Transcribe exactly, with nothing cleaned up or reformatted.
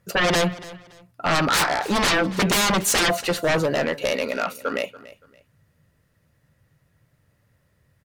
training. Um, I, you know, the game itself just wasn't entertaining enough for me.